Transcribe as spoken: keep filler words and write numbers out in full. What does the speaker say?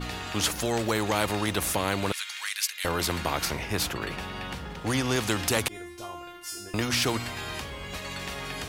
whose four-way rivalry defined one of the greatest eras in boxing history. Relive their decade of dominance. In the new show